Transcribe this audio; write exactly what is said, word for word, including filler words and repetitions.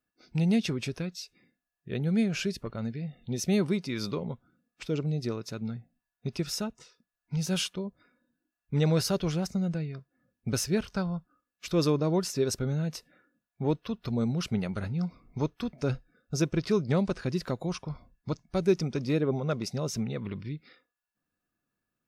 Мне нечего читать. Я не умею шить по канве, не смею выйти из дома. Что же мне делать одной? Идти в сад? Ни за что. Мне мой сад ужасно надоел. Да сверх того, что за удовольствие вспоминать. Вот тут-то мой муж меня бранил. Вот тут-то запретил днем подходить к окошку. Вот под этим-то деревом он объяснялся мне в любви.